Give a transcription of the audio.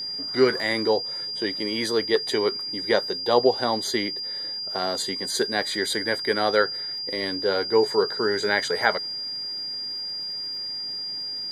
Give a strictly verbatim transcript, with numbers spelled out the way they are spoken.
good angle so you can easily get to it. You've got the double helm seat, uh, so you can sit next to your significant other and uh, go for a cruise and actually have a